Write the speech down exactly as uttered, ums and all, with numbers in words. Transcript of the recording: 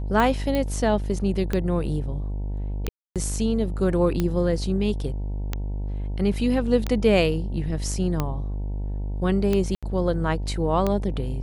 Life in itself is neither good nor evil. It is the scene of good or evil as you make it. And if you have lived a day, you have seen all. One day is equal and like to all other days.